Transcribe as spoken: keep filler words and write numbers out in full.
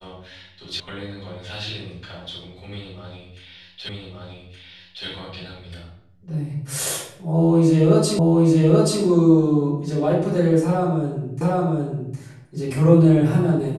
또 걸리는 거는 사실이니까 조금 고민이 많이 고민이 많이 될 것 같긴 합니다. 네. 어, 이제 여자친구, 어, 이제 여자친구, 이제 와이프 될 사람은, 사람은 이제 결혼을 하면은